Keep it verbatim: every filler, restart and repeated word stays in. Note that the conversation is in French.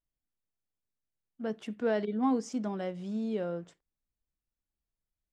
Bah, tu peux aller loin aussi dans la vie. euh, tu-